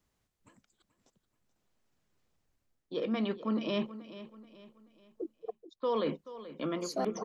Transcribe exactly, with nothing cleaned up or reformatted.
يا اما يكون ايه solid، يا اما يكون